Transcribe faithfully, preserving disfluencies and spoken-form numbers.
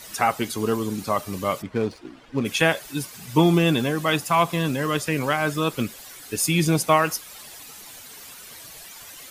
topics or whatever we're going to be talking about, because when the chat is booming and everybody's talking and everybody's saying rise up and the season starts,